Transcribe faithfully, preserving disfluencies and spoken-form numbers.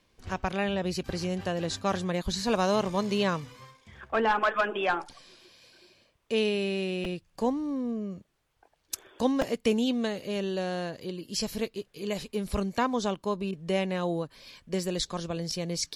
A parlar amb la vicepresidenta de les Corts, María José Salvador. Bon dia. Hola, molt bon dia. Eh, com, com tenim el, el, el, el enfrontamos al covid dinou des de les Corts Valencianes?